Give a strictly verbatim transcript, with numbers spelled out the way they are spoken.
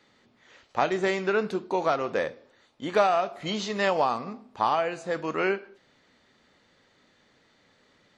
바리새인들은 듣고 가로되 이가 귀신의 왕 바알세불을